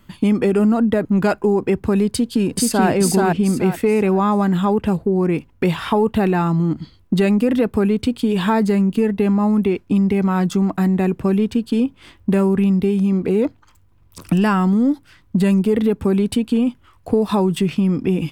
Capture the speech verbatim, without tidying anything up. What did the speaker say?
Himɓe ɗo nodda ngaɗoɓe politiki sa'ego himɓe feere wawan hauta hoore ɓe hauta laamu. Jangirde politiki ha jangirde maunde inde majum andal politiki, dawrinde himɓe, laamu, jangirde politiki ko hauju himɓe.